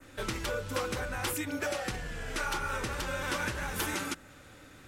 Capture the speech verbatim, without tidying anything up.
Mtoto wana sindo